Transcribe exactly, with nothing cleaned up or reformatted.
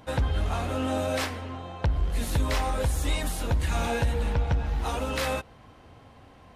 Out of luck, 'cause you always seem so kind. Out of luck.